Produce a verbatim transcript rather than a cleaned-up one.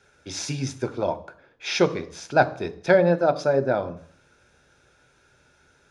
He seized the clock, shook it, slapped it, turned it upside down.